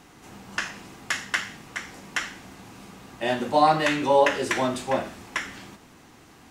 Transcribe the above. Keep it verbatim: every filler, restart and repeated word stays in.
And the bond angle is one twenty.